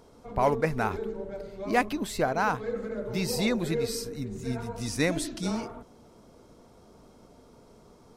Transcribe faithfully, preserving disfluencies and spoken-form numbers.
Paulo Bernardo. E aqui no Ceará, dizíamos e, diz, e, e dizemos que